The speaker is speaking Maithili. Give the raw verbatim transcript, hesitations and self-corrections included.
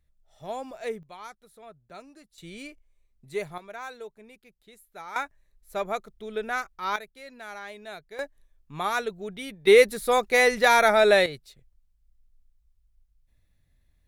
हम एहि बातसँ दङ्ग छी जे हमरा लोकनिक खिस्सा सभक तुलना आर.के. नारायणक मालगुडी डेजसँ कयल जा रहल अछि।